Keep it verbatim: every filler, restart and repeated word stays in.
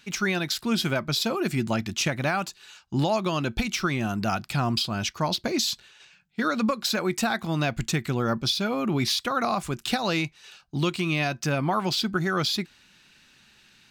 Patreon exclusive episode. If you'd like to check it out, log on to patreon.com slash crawlspace. Here are the books that we tackle in that particular episode. We start off with Kelly looking at uh, Marvel superhero sequel.